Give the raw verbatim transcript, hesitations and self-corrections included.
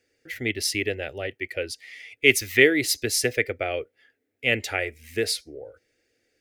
for me to see it in that light because it's very specific about anti this war.